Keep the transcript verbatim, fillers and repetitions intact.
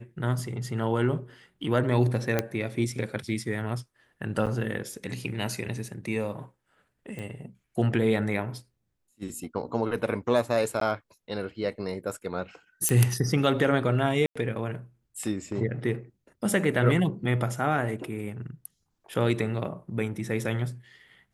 ¿no? Si, si no vuelvo. Igual me gusta hacer actividad física, ejercicio y demás. Entonces el gimnasio en ese sentido eh, cumple bien, digamos. Sí, sí, como, como que te reemplaza esa energía que necesitas quemar. Sí, sí, sin golpearme con nadie, pero bueno, Sí, sí. divertido. Pasa que Pero también me pasaba de que mm, yo hoy tengo veintiséis años